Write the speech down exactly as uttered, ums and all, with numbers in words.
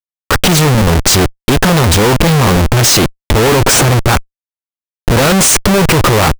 基準のうち以下の条件を満たし登録された。フランス当局は